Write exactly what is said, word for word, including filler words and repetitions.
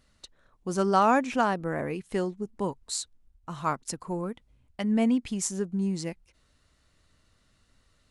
was a large library filled with books, a harpsichord, and many pieces of music.